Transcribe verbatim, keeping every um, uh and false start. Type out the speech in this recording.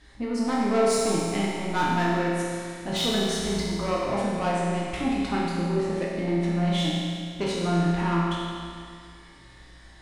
It was money well spent, and you mark my words, a shilling spent in grog often buys a man twenty times the worth of it in information, let alone a pound.